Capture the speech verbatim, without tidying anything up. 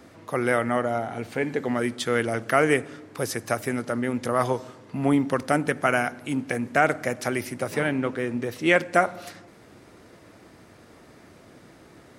Con Leonora al frente, como ha dicho el alcalde, pues se está haciendo también un trabajo muy importante para intentar que estas licitaciones no queden desiertas.